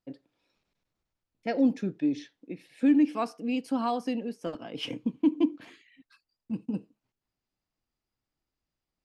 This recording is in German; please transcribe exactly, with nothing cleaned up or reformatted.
Sehr untypisch. Ich fühle mich fast wie zu Hause in Österreich.